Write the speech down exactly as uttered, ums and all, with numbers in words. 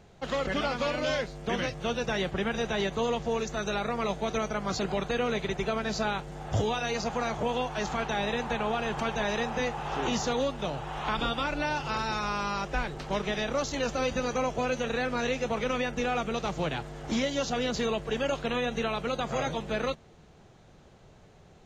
Cobertura Torres. Dos, de, dos detalles. Primer detalle, todos los futbolistas de la Roma, los cuatro atrás más el portero, le criticaban esa jugada y esa fuera de juego. Es falta de Drente, no vale, es falta de Drente. Sí. Y segundo, a mamarla a tal, porque De Rossi le estaba diciendo a todos los jugadores del Real Madrid que por qué no habían tirado la pelota fuera. Y ellos habían sido los primeros que no habían tirado la pelota fuera con Perrot.